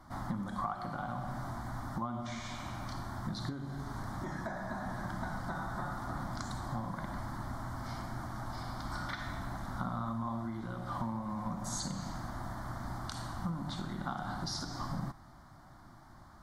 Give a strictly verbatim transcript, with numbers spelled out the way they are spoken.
him the crocodile. Lunch is good. All right. Um, I'll read a poem. Let's see. I'm going to read. Ah, this is a poem.